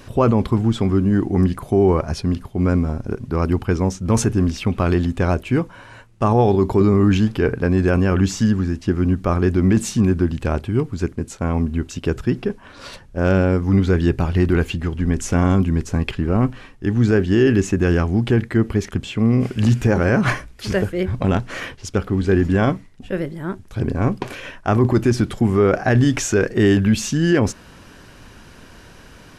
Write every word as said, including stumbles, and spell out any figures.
Trois d'entre vous sont venus au micro, à ce micro même de Radio Présence, dans cette émission Parler littérature. Par ordre chronologique, l'année dernière, Lucie, vous étiez venue parler de médecine et de littérature. Vous êtes médecin en milieu psychiatrique. Euh, vous nous aviez parlé de la figure du médecin, du médecin écrivain, et vous aviez laissé derrière vous quelques prescriptions littéraires. Tout à fait. Voilà. J'espère que vous allez bien. Je vais bien. Très bien. À vos côtés se trouvent Alix et Lucie.